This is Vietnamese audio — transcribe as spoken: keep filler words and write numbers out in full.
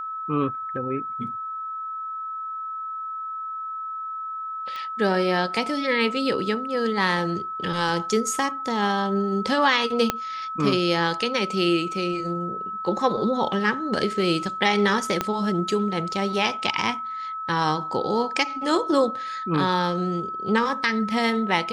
Ừ, đồng ý. Rồi ờ, cái thứ hai, ví dụ giống như là ờ, chính sách ờ, thuế quan đi, Ừ, thì ờ, cái này thì thì cũng không ủng hộ lắm, bởi vì thật ra nó sẽ vô hình chung làm cho giá cả ờ, của các nước luôn ừ, ờ, nó tăng thêm, và